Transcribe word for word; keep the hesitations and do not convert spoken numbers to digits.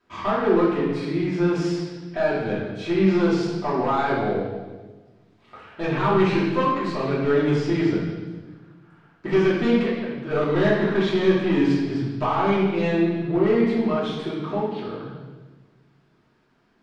hard to look at Jesus' advent, Jesus' arrival, and how we should focus on it during this season. Because I think the American Christianity is, is buying in way too much to the culture